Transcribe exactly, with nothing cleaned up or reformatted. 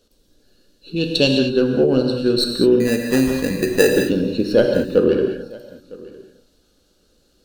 He attended the Lawrenceville School near Princeton before beginning his acting career.